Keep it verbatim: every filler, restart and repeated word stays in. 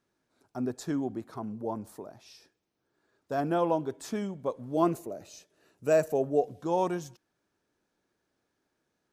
and the two will become one flesh. They are no longer two, but one flesh. Therefore, what God has